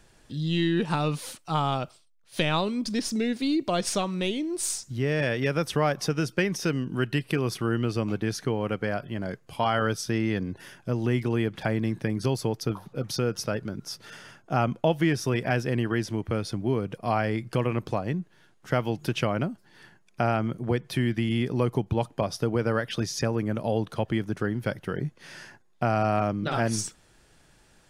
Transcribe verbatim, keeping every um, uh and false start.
you have uh, found this movie by some means. Yeah, yeah, that's right. So there's been some ridiculous rumors on the Discord about, you know, piracy and illegally obtaining things, all sorts of absurd statements. Um, obviously, as any reasonable person would, I got on a plane, traveled to China, um, went to the local Blockbuster where they're actually selling an old copy of The Dream Factory. Um, nice. And